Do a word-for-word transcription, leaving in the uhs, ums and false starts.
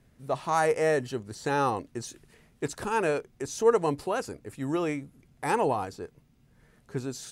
the high edge of the sound. It's, it's kind of, it's sort of unpleasant if you really analyze it, because it's